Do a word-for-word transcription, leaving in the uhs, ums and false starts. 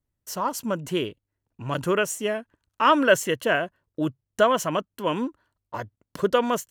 Sauce मध्ये मधुरस्य आम्लस्य च उत्तमसमत्वम् अद्भुतम् अस्ति।